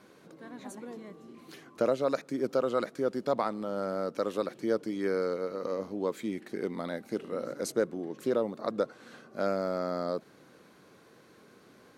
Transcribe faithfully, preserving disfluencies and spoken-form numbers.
تراجع الاحتياطي تراجع الاحتياطي طبعا تراجع الاحتياطي هو فيه معناها كثير اسباب كثيره ومتعدده.